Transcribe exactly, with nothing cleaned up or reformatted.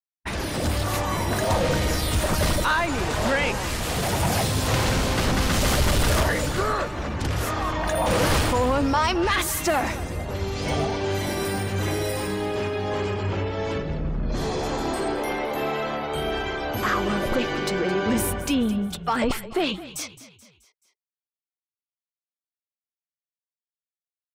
I need a drink. For my master. Our victory was deemed by fate.